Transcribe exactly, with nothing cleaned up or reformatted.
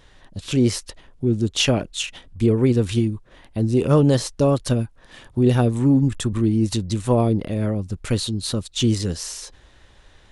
At least will the church be rid of you, and the honest daughter will have room to breathe the divine air of the presence of Jesus.